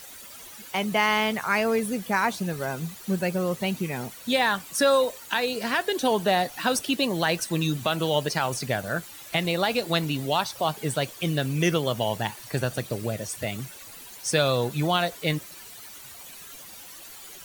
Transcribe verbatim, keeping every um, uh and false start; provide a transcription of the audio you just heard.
And then I always leave cash in the room with like a little thank you note. Yeah. So I have been told that housekeeping likes when you bundle all the towels together, and they like it when the washcloth is like in the middle of all that, because that's like the wettest thing. So you want it in.